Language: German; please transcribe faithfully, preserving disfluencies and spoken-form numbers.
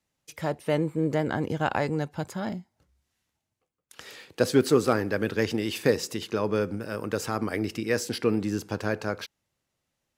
wenden denn an ihre eigene Partei? Das wird so sein, damit rechne ich fest. Ich glaube, und das haben eigentlich die ersten Stunden dieses Parteitags